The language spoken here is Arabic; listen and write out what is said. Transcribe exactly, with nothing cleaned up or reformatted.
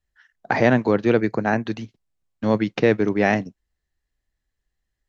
احيانا جوارديولا بيكون عنده دي، ان هو بيكابر وبيعاند.